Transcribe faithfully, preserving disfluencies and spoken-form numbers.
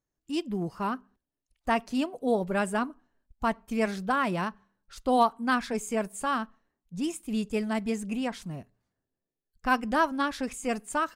и Духа, таким образом подтверждая, что наши сердца действительно безгрешны. Когда в наших сердцах